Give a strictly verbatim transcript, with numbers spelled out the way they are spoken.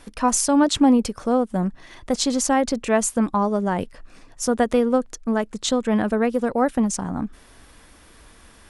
It cost so much money to clothe them that she decided to dress them all alike, so that they looked like the children of a regular orphan asylum.